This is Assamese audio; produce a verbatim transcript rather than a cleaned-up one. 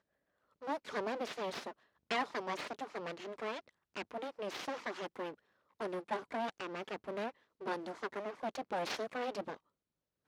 মই ক্ষমা বিচাৰিছোঁ আৰু সমস্যাটো সমাধান কৰাত আপোনাক নিশ্চয় সহায় কৰিম। অনুগ্ৰহ কৰি আমাক আপোনাৰ বন্ধুসকলৰ সৈতে পৰিচয় কৰাই দিব।